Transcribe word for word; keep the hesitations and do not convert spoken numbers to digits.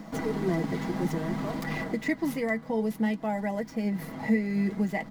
Who made the triple zero call? The triple zero call was made by a relative who was at